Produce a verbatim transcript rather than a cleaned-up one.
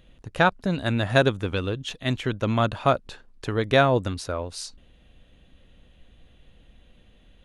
The captain and the head of the village entered the mud hut to regale themselves.